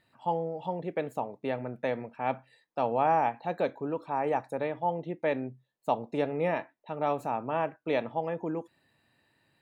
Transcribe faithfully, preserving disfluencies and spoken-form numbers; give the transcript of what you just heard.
ห้องห้องที่เป็นสองเตียงมันเต็มครับแต่ว่าถ้าเกิดคุณลูกค้าอยากจะได้ห้องที่เป็นสองเตียงเนี่ยทางเราสามารถเปลี่ยนห้องให้คุณลูก